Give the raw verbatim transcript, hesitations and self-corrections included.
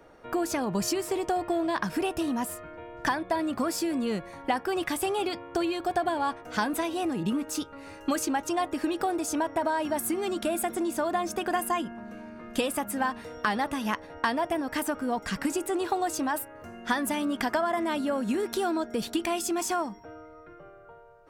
講師を募集する投稿が溢れています。簡単に高収入、楽に稼げるという言葉は犯罪への入り口。もし間違って踏み込んでしまった場合はすぐに警察に相談してください。警察はあなたやあなたの家族を確実に保護します。犯罪に関わらないよう勇気を持って引き返しましょう。